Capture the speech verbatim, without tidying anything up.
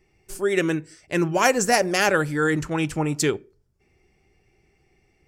freedom, and, and why does that matter here in twenty twenty-two?